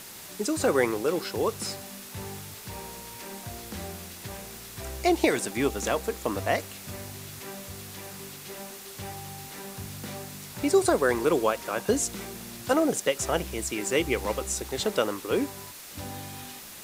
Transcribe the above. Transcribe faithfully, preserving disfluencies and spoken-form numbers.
He's also wearing little shorts. And here is a view of his outfit from the back. He's also wearing little white diapers, and on his backside he has the Xavier Roberts signature done in blue.